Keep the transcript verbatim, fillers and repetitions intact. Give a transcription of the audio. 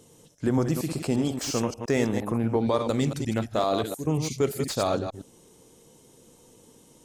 Le modifiche che Nixon ottenne con il bombardamento di Natale furono superficiali.